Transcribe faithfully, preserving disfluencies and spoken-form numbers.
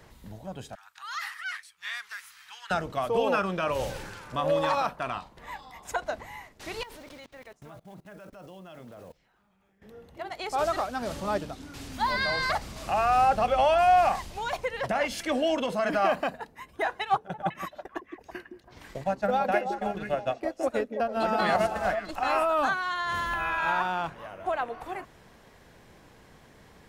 僕らとしたら当たるかどうなるんだろう。魔法に当たったらちょっとクリアする気で言ってるからちょっと魔法に当たったらどうなるんだろう。やめな、あ、なんかなんか今唱えてた。ああ食べ、ああ燃える。大式ホールドされた。やめろ。おばちゃんが大式ホールドされた。結構減ったな。やられてない。ああほらもうこれ